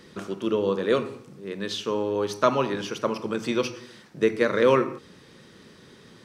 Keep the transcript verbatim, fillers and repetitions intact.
El futuro de León. En eso estamos y en eso estamos convencidos de que Reol